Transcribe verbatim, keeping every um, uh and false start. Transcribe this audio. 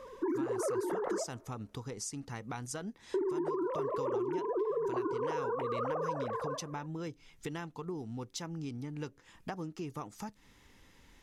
và sản xuất các sản phẩm thuộc hệ sinh thái bán dẫn và được toàn cầu đón nhận, và làm thế nào để đến năm hai nghìn không trăm ba mươi, Việt Nam có đủ một trăm nghìn nhân lực đáp ứng kỳ vọng phát